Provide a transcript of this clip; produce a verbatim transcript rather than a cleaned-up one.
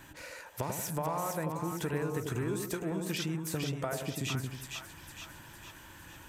Was war denn kulturell der größte Unterschied zum Beispiel zwischen